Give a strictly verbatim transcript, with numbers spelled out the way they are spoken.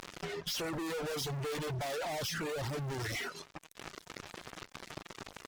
Serbia was invaded by Austria-Hungary.